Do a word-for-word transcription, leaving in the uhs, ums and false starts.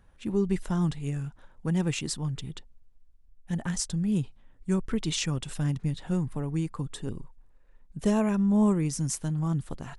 She will be found here whenever she's wanted. And as to me, you're pretty sure to find me at home for a week or two. There are more reasons than one for that.